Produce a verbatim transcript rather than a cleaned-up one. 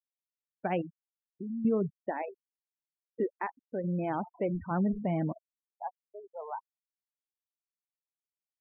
faith in your day to actually now spend time with family. That's the relax.